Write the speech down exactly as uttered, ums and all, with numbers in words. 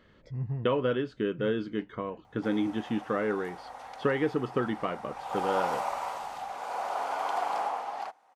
Mm-hmm. Oh, that is good. That is a good call. Because then you can just use dry erase. So I guess it was thirty-five bucks for the